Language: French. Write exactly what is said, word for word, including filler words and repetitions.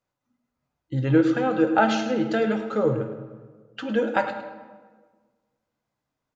Il est le frère de Ashley et Tyler Cole, tous deux acteurs.